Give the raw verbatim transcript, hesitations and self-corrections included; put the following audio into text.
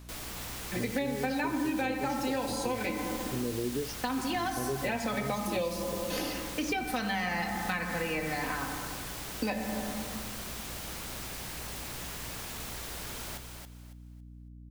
Ik ben beland nu bij Tante Jos, sorry. Tante Jos? Ja, sorry, Tante Jos. Is die ook van uh, Mark Verheer uh, aan? Nee.